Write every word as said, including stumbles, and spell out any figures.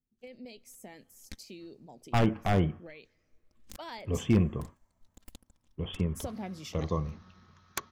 it makes sense to multitask, ay, ay. Right? But lo siento, lo siento, sometimes you should. Perdone.